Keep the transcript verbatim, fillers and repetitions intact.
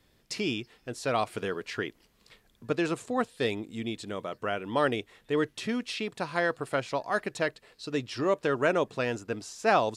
tea and set off for their retreat. But there's a fourth thing you need to know about Brad and Marnie. They were too cheap to hire a professional architect, so they drew up their reno plans themselves